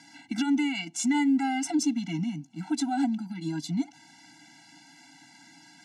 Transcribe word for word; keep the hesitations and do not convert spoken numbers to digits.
그런데 지난달 삼십 일에는 호주와 한국을 이어주는